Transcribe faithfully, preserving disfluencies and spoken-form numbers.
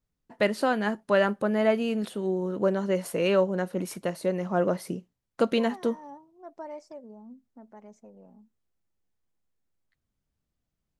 personas puedan poner allí sus buenos deseos, unas felicitaciones o algo así. ¿Qué opinas tú? Ah, me parece bien, me parece bien.